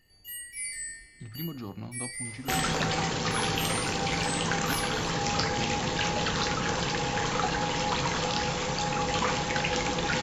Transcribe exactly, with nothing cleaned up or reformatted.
Il primo giorno, dopo un giro di...